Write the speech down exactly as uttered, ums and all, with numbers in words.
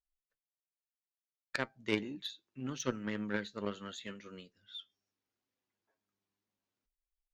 Cap d'ells no són membres de les Nacions Unides.